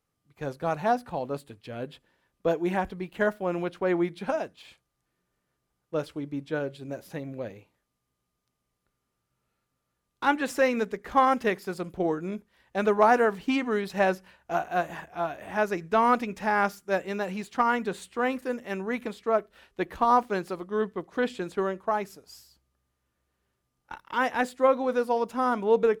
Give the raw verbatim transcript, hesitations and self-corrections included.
because God has called us to judge, but we have to be careful in which way we judge, lest we be judged in that same way. I'm just saying that the context is important, and the writer of Hebrews has uh, uh, uh, has a daunting task that in that he's trying to strengthen and reconstruct the confidence of a group of Christians who are in crisis. I, I struggle with this all the time. A little bit of